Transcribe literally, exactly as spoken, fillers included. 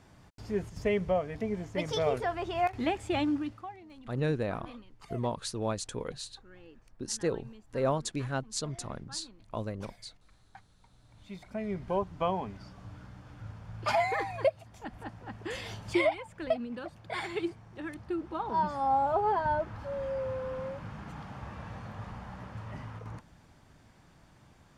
It's the same boat. They think it's the same the boat. Over here. Lexi, I'm recording. I know they are, remarks the wise tourist. But still, they are to be had sometimes, are they not? She's claiming both bones. She is claiming those are her two bones. Oh, how cute.